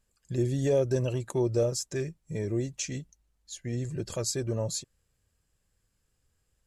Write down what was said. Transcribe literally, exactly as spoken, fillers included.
Les villas d'Enrico d'Aste et Ricci suivent le tracé de l'ancien.